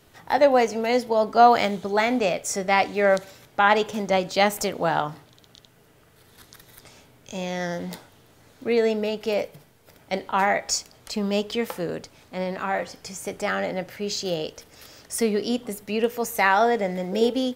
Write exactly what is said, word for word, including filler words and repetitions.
Otherwise, you might as well go and blend it so that your body can digest it well. And really make it an art to make your food and an art to sit down and appreciate. So you eat this beautiful salad, and then maybe